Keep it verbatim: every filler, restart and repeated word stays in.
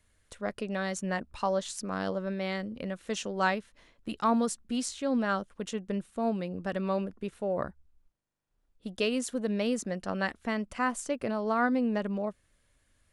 to recognize in that polished smile of a man in official life the almost bestial mouth which had been foaming but a moment before. He gazed with amazement on that fantastic and alarming metamorphosis